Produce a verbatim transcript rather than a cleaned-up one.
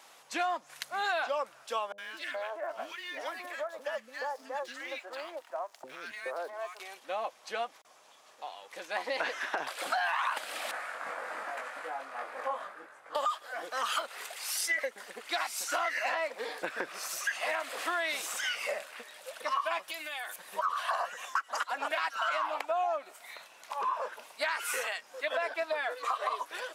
Jump! Uh. Jump, jump! Yeah. What are you doing? That, that, that's the tree. Jump. Go ahead. No, jump. Uh-oh, because that is... Oh, shit! Got something! Damn tree! Get back in there! I'm not in the mood! Yes! Get back in there!